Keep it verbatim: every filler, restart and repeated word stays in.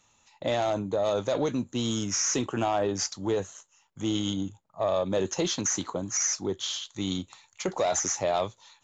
And uh, that wouldn't be synchronized with the uh, meditation sequence, which the trip glasses have.